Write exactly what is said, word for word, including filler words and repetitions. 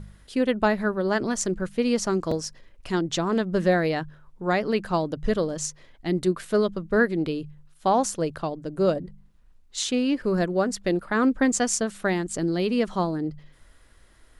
Tutored by her relentless and perfidious uncles, Count John of Bavaria, rightly called the Pitiless, and Duke Philip of Burgundy, falsely called the Good. She, who had once been Crown Princess of France and Lady of Holland,